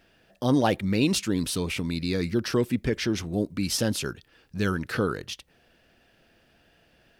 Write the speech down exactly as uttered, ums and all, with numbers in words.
Unlike mainstream social media, your trophy pictures won't be censored. They're encouraged.